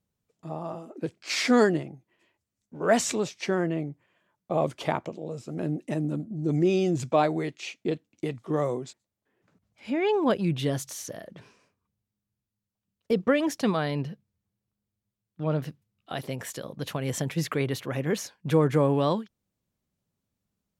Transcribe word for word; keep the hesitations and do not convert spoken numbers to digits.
uh, the churning, restless churning of capitalism and, and the, the means by which it, it grows. Hearing what you just said, it brings to mind one of, I think still, the twentieth century's greatest writers, George Orwell.